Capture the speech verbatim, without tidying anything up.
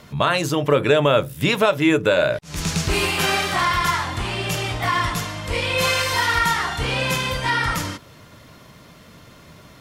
Mais um programa Viva a Vida. Viva, vida, viva, vida.